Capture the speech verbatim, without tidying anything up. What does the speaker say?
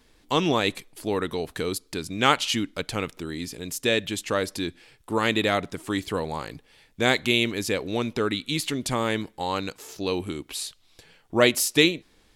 unlike Florida Gulf Coast, does not shoot a ton of threes and instead just tries to grind it out at the free throw line. That game is at one thirty Eastern Time on Flow Hoops. Wright State